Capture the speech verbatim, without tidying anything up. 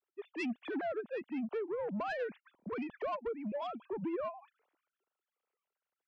This thing's two out of eighteen to Will Myers. When he's got what he wants, will be off.